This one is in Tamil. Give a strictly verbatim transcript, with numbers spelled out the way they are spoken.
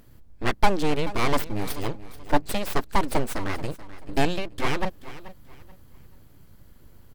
மட்டாஞ்சேரி பேலஸ் மியூசியம், கொச்சி சப்தர்ஜன் சமாதி, டெல்லி டிராவல்